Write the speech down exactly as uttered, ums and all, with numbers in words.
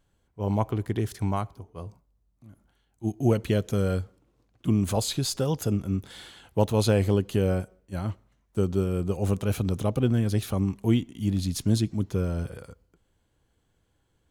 wat makkelijker heeft gemaakt, toch wel. Ja. Hoe, hoe heb jij het uh, toen vastgesteld? En, en wat was eigenlijk uh, ja, de, de, de overtreffende trapper? En je zegt van, oei, hier is iets mis, ik moet... Uh,